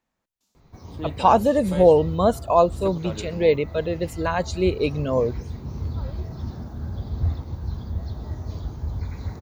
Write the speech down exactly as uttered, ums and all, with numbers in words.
A positive whole must also be generated, but it is largely ignored.